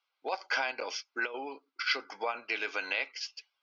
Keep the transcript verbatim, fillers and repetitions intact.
What kind of blow should one deliver next